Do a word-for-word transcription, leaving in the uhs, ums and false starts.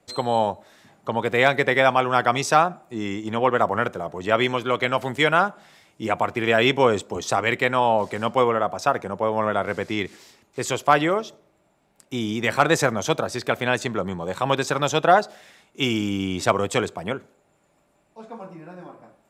Es como, como que te digan que te queda mal una camisa y, y no volver a ponértela. Pues ya vimos lo que no funciona y a partir de ahí pues, pues saber que no, que no puede volver a pasar, que no puede volver a repetir esos fallos y dejar de ser nosotras. Es que al final es siempre lo mismo. Dejamos de ser nosotras y se aprovechó el Español. Óscar Martínez, de Marca.